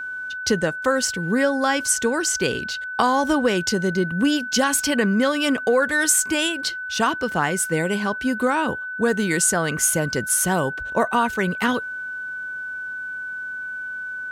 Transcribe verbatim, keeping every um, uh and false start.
to the first real-life store stage, all the way to the did we just hit a million orders stage. Shopify's there to help you grow. Whether you're selling scented soap or offering out